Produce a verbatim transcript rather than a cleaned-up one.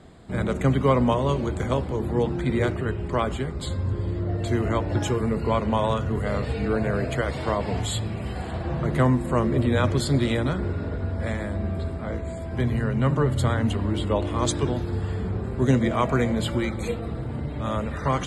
And I've come to Guatemala with the help of World Pediatric Project to help the children of Guatemala who have urinary tract problems. I come from Indianapolis, Indiana, and I've been here a number of times at Roosevelt Hospital. We're going to be operating this week on approximately